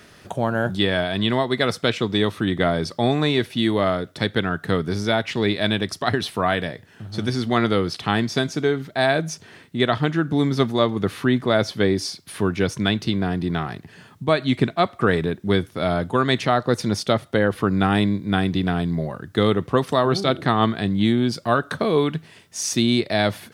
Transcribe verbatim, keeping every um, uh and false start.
corner. Yeah, and you know what? We got a special deal for you guys. Only if you uh, type in our code. This is actually, and it expires Friday. Mm-hmm. So this is one of those time-sensitive ads. You get one hundred Blooms of Love with a free glass vase for just nineteen ninety-nine. But you can upgrade it with uh, gourmet chocolates and a stuffed bear for nine ninety-nine more. Go to proflowers dot com and use our code C F